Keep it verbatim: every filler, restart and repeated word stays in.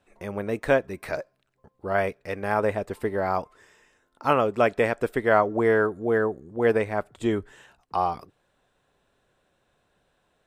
And when they cut, they cut, right? And now they have to figure out, I don't know, like they have to figure out where where where they have to do. Uh,